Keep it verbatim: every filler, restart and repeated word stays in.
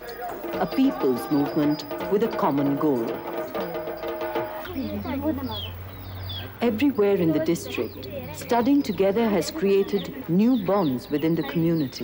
A people's movement with a common goal. Everywhere in the district, studying together has created new bonds within the community.